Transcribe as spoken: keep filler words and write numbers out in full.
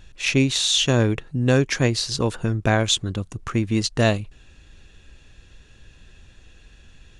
She showed no traces of her embarrassment of the previous day.